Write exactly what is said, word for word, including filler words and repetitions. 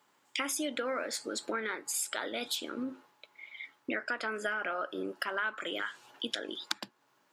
Cassiodorus was born at Scalecium, near Catanzaro in Calabria, Italy.